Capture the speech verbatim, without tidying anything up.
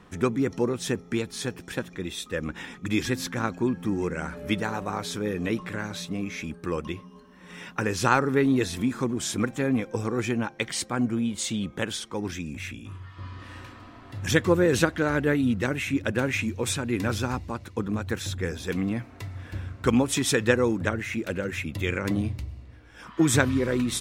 V době po roce pět set před Kristem, kdy řecká kultura vydává své nejkrásnější plody, ale zároveň je z východu smrtelně ohrožena expandující perskou říší. Řekové zakládají další a další osady na západ od mateřské země, k moci se derou další a další tyrani, uzavírají